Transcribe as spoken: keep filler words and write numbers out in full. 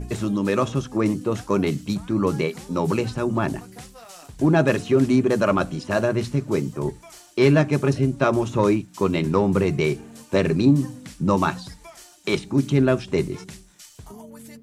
de sus numerosos cuentos con el título de Nobleza Humana. Una versión libre dramatizada de este cuento es la que presentamos hoy con el nombre de Fermín no más. Escúchenla ustedes.